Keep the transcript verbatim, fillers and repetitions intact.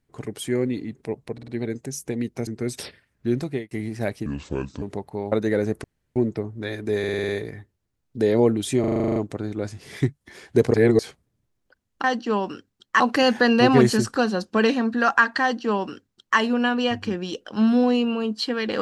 corrupción y, y por, por diferentes temitas. Entonces, yo siento que, que quizá aquí Nos falta. un poco para llegar a ese punto de, de, de evolución, por decirlo así, de proceder el gozo. Ah, yo, aunque depende de Ok, muchas sí. cosas. Por ejemplo, acá yo hay una vía Ujú. que vi muy, muy chévere.